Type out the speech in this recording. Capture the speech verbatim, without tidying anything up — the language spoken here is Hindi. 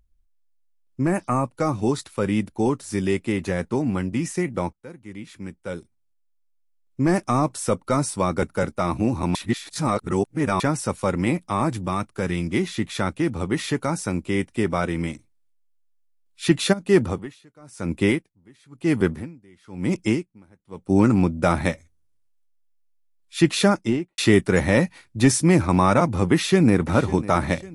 मैं आपका होस्ट फरीदकोट जिले के जैतो मंडी से डॉक्टर गिरीश मित्तल। मैं आप सबका स्वागत करता हूं। हम शिक्षा रोग सफर में आज बात करेंगे शिक्षा के भविष्य का संकेत के बारे में। शिक्षा के भविष्य का संकेत विश्व के विभिन्न देशों में एक महत्वपूर्ण मुद्दा है। शिक्षा एक क्षेत्र है जिसमें हमारा भविष्य निर्भर होता है।